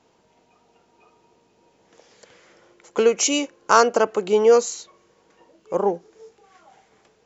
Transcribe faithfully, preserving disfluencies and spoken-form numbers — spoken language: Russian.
включи антропогенез ру